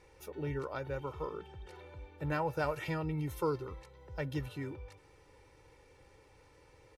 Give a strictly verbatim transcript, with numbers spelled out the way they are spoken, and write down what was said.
leader I've ever heard. And now, without hounding you further, I give you